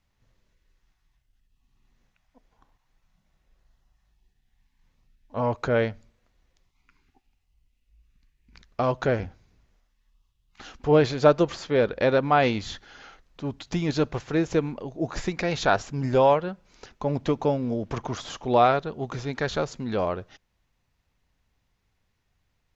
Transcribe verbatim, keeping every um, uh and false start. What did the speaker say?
Ok, ok. Pois, já estou a perceber. Era mais. Tu, tu tinhas a preferência, o o que se encaixasse melhor com o teu, com o percurso escolar, o que se encaixasse melhor.